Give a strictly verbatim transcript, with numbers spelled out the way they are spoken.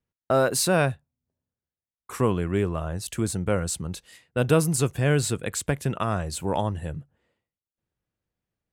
Uh, sir. Crowley realized, to his embarrassment, that dozens of pairs of expectant eyes were on him.